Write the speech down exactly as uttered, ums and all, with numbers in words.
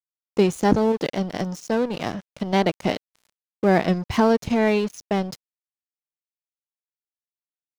They settled in Ansonia, Connecticut, where Impellitteri spent